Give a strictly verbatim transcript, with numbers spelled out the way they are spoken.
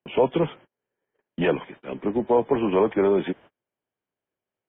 nosotros, y a los que están preocupados por su salud, quiero decir,